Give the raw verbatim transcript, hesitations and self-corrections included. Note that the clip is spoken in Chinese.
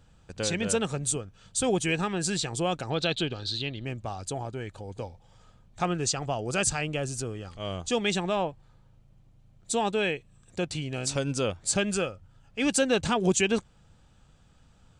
前面真的很准，所以我觉得他们是想说要赶快在最短时间里面把中华队口斗。他们的想法，我在猜应该是这样，嗯，就没想到中华队的体能撑着撑着，因为真的他，我觉得